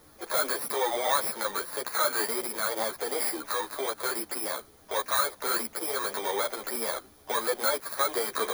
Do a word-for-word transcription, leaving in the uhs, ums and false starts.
Thunderstorm watch number six hundred eighty-nine has been issued from four thirty p m or five thirty p m until eleven p m or midnight Sunday for the